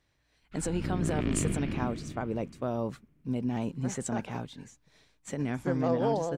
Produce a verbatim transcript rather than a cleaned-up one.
And so he comes up and sits on the couch. It's probably like twelve midnight, and he sits on the couch and he's sitting there for a minute. I'm just